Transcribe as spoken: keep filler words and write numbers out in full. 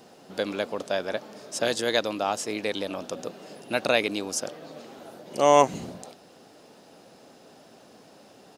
ಬೆಂಬಲ ಕೊಡ್ತಾ ಇದ್ದಾರೆ. ಸಹಜವಾಗಿ ಅದೊಂದು ಆಸೆ ಈಡೇರಲಿ ಅನ್ನುವಂಥದ್ದು. ನಟರಾಗಿ ನೀವು ಸರ್?